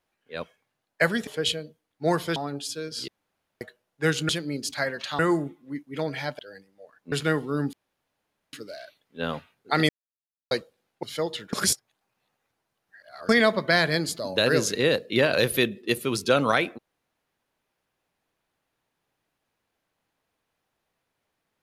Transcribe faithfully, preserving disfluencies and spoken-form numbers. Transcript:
Yep. Everything efficient, more efficient tolerances. Yep. Like there's no efficient means tighter tolerance. No, we, we don't have that anymore. There's no room for that. No. I mean, like filter drills. Clean up a bad install. That really. is it. Yeah. If it if it was done right.